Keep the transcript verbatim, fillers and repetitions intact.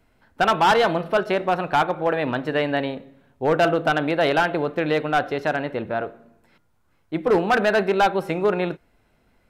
తన భార్య municipal chairperson కాకపోవడమే మంచిదైందని, ఓటర్లు తన మీద ఎలాంటి ఒత్తిడి లేకుండా చేశారని తెలిపారు. ఇప్పుడు ఉమ్మడి మెదక్ జిల్లాకు సింగూరు నీళ్లు